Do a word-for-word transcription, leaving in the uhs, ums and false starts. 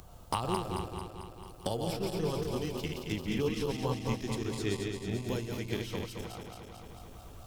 আরো অবসর নেওয়া ধোনিকে এই বিরল সম্মান দিতে চলেছে মুম্বাই ক্রিকেট সংস্থা।